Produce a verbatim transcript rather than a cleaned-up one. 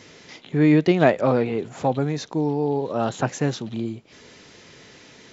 you you think like oh okay for primary school uh success would be